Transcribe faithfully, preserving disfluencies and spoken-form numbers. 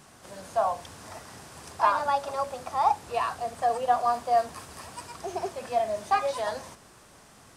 And so, kind of um, like an open cut? Yeah, and so we don't want them to get an infection.